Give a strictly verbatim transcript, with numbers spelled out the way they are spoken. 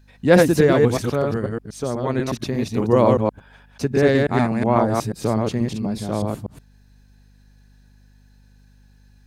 Yesterday I was clever, so I wanted to change the world. Today I am wise, so I'm changing myself.